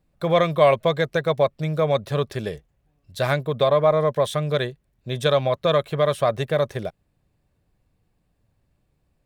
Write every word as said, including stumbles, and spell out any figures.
ଅକ୍ବରଙ୍କ ଅଳ୍ପ କେତେକ ପତ୍ନୀଙ୍କ ମଧ୍ୟରୁ ଥିଲେ, ଯାହାଙ୍କୁ ଦରବାରର ପ୍ରସଙ୍ଗରେ ନିଜର ମତ ରଖିବାର ସ୍ୱାଧିକାର ଥିଲା ।